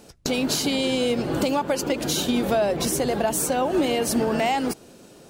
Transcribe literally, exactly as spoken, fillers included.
A gente tem uma perspectiva de celebração mesmo, né?